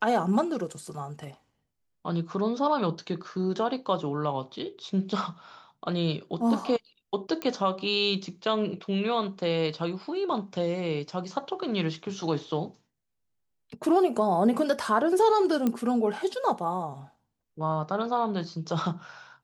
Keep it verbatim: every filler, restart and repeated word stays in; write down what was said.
아예 안 만들어줬어, 나한테. 아니, 그런 사람이 어떻게 그 자리까지 올라갔지? 진짜, 아니, 어떻게, 아, 어떻게 자기 직장 동료한테, 자기 후임한테 자기 사적인 일을 시킬 수가 있어? 그러니까. 아니, 근데 다른 사람들은 그런 걸 해주나 봐. 와, 다른 사람들 진짜